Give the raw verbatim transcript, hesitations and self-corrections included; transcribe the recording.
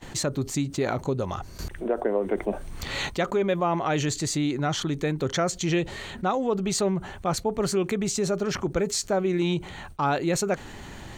sa tu cítite ako doma. Ďakujem veľmi pekne. Ďakujeme vám aj, že ste si našli tento čas. Čiže na úvod by som vás poprosil, keby ste sa trošku predstavili a ja sa tak